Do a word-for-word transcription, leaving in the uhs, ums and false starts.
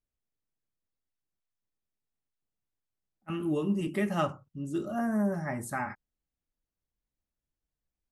Ăn uống thì kết hợp giữa hải sản.